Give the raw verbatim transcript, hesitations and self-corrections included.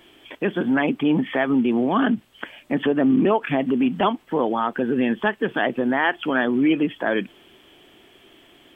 This was nineteen seventy-one. And so the milk had to be dumped for a while because of the insecticides. And that's when I really started